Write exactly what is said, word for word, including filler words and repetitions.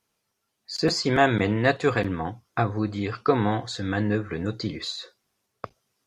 Ceci m'amène naturellement à vous dire comment se manœuvre le Nautilus.